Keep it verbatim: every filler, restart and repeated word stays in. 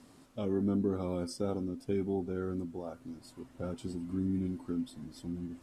I remember how I sat on the table there in the blackness, with patches of green and crimson swimming before